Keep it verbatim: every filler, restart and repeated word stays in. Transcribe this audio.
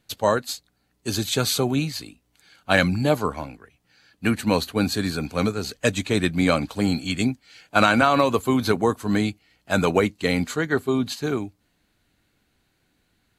parts is it's just so easy. I am never hungry. Nutrimost Twin Cities in Plymouth has educated me on clean eating, and I now know the foods that work for me and the weight gain trigger foods, too.